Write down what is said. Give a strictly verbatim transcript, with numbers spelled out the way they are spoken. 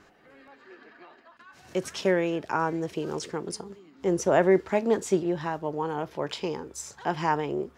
It's carried on the female's chromosome. And so every pregnancy you have a one out of four chance of having